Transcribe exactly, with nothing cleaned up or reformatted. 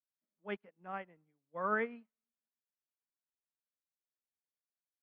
wake at night and you worry.